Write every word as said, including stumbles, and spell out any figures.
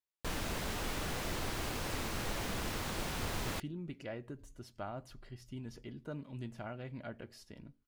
Der Film begleitet das Paar zu Christines Eltern und in zahlreichen Alltagsszenen.